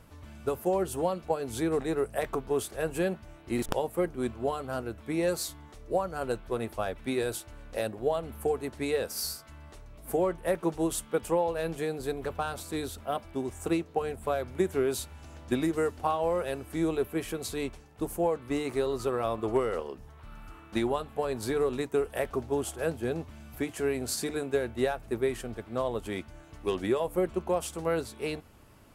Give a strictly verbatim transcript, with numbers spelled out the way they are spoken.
The Ford's one point oh liter EcoBoost engine is offered with one hundred P S, one hundred twenty-five P S, and one hundred forty P S. Ford EcoBoost petrol engines in capacities up to three point five liters deliver power and fuel efficiency to Ford vehicles around the world. The one point oh liter EcoBoost engine, featuring cylinder deactivation technology, will be offered to customers in